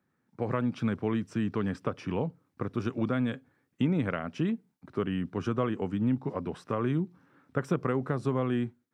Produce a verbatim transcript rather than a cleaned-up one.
pohraničnej polícii to nestačilo, pretože údajne iní hráči, ktorí požiadali o výnimku a dostali ju, tak sa preukazovali